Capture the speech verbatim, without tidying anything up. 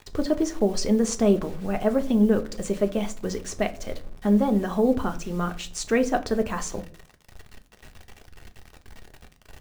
put up his horse in the stable, where everything looked as if a guest was expected, and then the whole party marched straight up to the castle.